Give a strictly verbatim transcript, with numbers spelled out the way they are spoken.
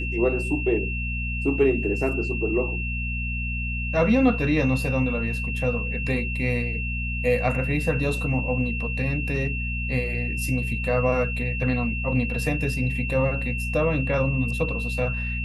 igual es súper, súper interesante, súper loco. Había una teoría, no sé dónde lo había escuchado, eh, de que eh, al referirse al Dios como omnipotente, eh, significaba que también om- omnipresente significaba que estaba en cada uno de nosotros. O sea,